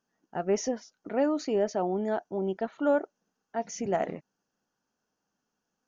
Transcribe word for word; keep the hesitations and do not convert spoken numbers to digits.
a veces reducidas a una única flor, axilares.